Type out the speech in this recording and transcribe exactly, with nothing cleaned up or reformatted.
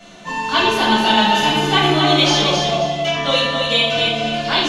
神様からの授かるものでしょうと言って